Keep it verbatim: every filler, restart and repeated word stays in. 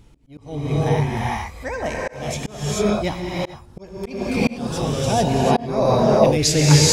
You hold me back. Really? That's good. Yeah. When people come to us all the time, you let go, and they say,